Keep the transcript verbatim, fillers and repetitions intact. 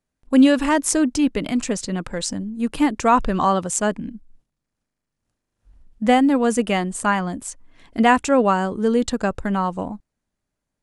When you have had so deep an interest in a person, you can't drop him all of a sudden. Then there was again silence, and after a while Lily took up her novel.